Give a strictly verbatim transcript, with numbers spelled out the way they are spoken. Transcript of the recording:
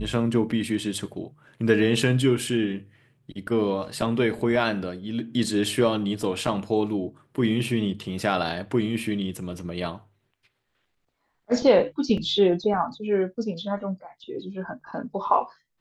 人生就必须是吃苦，你的人生就是一个相对灰暗的，一一直需要你走上坡路，不允许你停下来，不允许你怎么怎么样。而且不仅是这样，就是不仅是那种感觉，就是很很不好。